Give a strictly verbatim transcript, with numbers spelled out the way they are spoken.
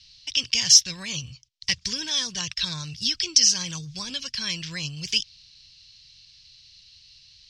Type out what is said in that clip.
Second guess the ring. At Blue Nile dot com, you can design a one-of-a-kind ring with the